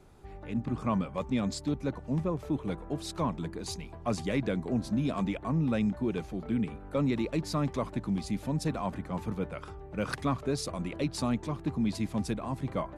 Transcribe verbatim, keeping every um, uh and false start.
en programme wat nie aanstootlik, onwelvoeglik of skadelik is nie. As jy dink ons nie aan die aanlyn kode voldoen nie, kan jy die Uitsaai Klagtekommissie van Suid-Afrika verwittig. Rig klagtes aan die Uitsaai Klagtekommissie van Suid-Afrika